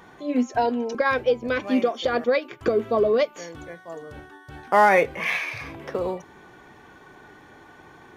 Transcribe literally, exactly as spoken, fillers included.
Hughes, um, Graham, it's Matthew dot Shadrake. Go follow it. Go, go follow it. Alright. Cool.